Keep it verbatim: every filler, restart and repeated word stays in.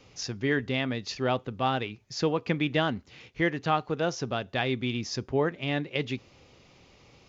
severe damage throughout the body. So what can be done? Here to talk with us about diabetes support and education